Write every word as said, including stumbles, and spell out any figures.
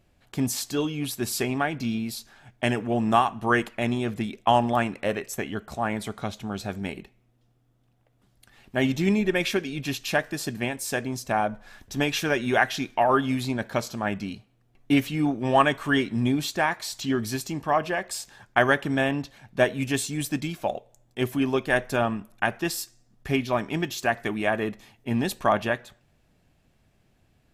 can still use the same I Ds, and it will not break any of the online edits that your clients or customers have made. Now, you do need to make sure that you just check this advanced settings tab to make sure that you actually are using a custom I D. If you want to create new stacks to your existing projects, I recommend that you just use the default. If we look at, um, at this PageLime image stack that we added in this project,